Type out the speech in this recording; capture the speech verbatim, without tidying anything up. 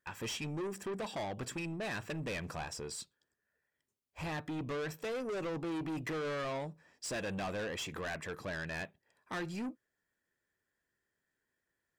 as she moved through the hall between math and band classes. "Happy birthday, little baby girl," said another as she grabbed her clarinet. "Are you